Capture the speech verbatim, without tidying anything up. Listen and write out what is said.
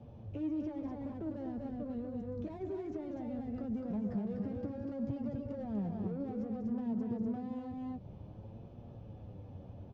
એ જ વિચાર ખોટું ગયા ક્યાંય સુધી વિચાર લાગે કદી પણ ખરેખર તો નથી કરતા એવું આ જગતમાં જગતમાં